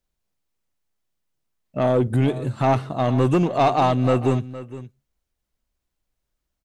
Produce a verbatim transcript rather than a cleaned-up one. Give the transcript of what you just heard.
Aa, güne ha anladın mı? A- anladın.